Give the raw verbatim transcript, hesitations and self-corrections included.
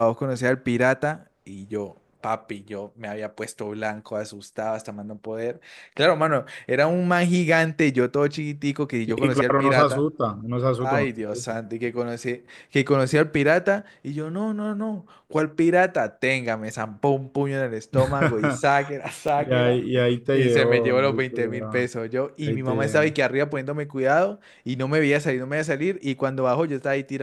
vos conocés al pirata y yo, papi, yo me había puesto blanco, asustado, hasta más no poder. Claro, mano, era un man gigante, yo todo chiquitico, que yo Y conocía al claro, no se pirata. asusta, no se asusta. Ay, Dios santo, y que conocí, que conocí al pirata, y yo, no, no, no, ¿cuál pirata? Tenga, me zampó un puño en el estómago y sáquela, Y ahí, sáquela. y ahí te Y se me llevó llevó los el veinte mil programa. pesos. Yo, y Ahí mi te mamá estaba llevó. aquí arriba poniéndome cuidado y no me veía salir, no me veía salir. Y cuando bajo, yo estaba ahí tirado.